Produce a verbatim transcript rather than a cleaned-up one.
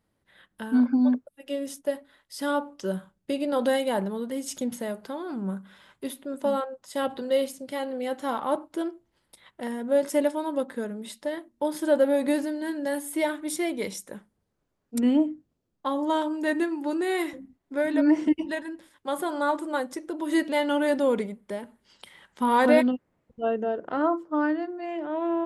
Ee, Hı hı. Ondan gel işte şey yaptı. Bir gün odaya geldim. Odada hiç kimse yok, tamam mı? Üstümü falan şey yaptım, değiştim, kendimi yatağa attım. Ee, böyle telefona bakıyorum işte. O sırada böyle gözümün önünden siyah bir şey geçti. Ne? Allah'ım dedim, bu ne? Böyle Ne? poşetlerin masanın altından çıktı, poşetlerin oraya doğru gitti. Fare. Paranormal olaylar. Aa, fare mi? Aa.